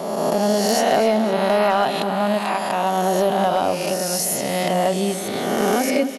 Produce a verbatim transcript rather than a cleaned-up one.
يعني نضحك على مناظرنا بقى وكده، بس لذيذ.